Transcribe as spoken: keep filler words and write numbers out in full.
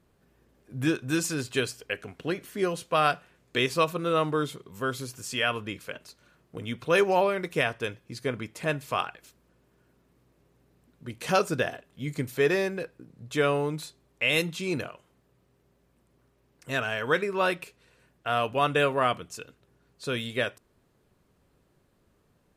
th- this is just a complete feel spot based off of the numbers versus the Seattle defense. When you play Waller into captain, he's going to be ten five. Because of that, you can fit in Jones and Geno. And I already like uh, Wan'Dale Robinson. So you got